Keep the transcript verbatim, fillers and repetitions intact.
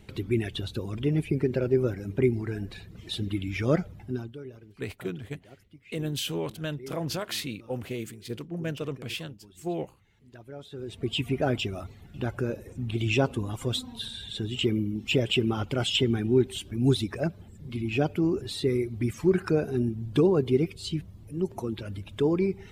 De binnenaceste ordine, fiindcă, într-adevăr, în primul rând, sunt diligeur. En al doilea rând, verpleegkundige in een soort men transactieomgeving zit op het moment dat een patiënt voor. Dar vreau să specific altceva. Dacă dirijatul a fost, să zicem, ceea ce m-a atras cel mai mult spre muzică, dirijatul se bifurcă în două direcții, nu contradictorii,